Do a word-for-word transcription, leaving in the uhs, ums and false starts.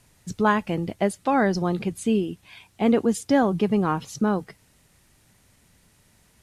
was blackened as far as one could see, and it was still giving off smoke.